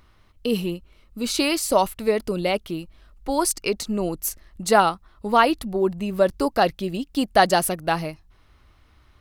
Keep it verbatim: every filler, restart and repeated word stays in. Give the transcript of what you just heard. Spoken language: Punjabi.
ਇਹ ਵਿਸ਼ੇਸ਼ ਸਾਫਟਵੇਅਰ ਤੋਂ ਲੈ ਕੇ ਪੋਸਟ ਇਟ ਨੋਟਸ ਜਾਂ ਵ੍ਹਾਈਟ ਬੋਰਡ ਦੀ ਵਰਤੋਂ ਕਰਕੇ ਵੀ ਕੀਤਾ ਜਾ ਸਕਦਾ ਹੈ।